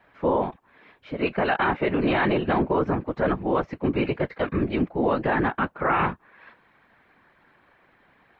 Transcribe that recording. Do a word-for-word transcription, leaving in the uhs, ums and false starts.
nne. Shirika la Afya Duniani linaongoza mkutano huo wa siku mbili katika mji mkuu wa Ghana, Accra.